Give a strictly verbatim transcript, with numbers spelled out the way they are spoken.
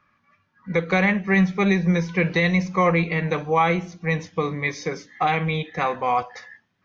The current principal is Mister Dennis Cody and the vice principal Missus Amy Talbot.